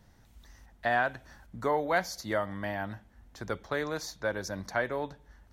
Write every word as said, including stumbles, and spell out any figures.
Add Go West Young Man to the playlist that is entitled